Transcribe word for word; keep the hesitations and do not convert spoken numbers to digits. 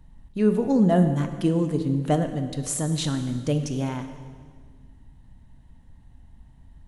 You have all known that gilded envelopment of sunshine and dainty air.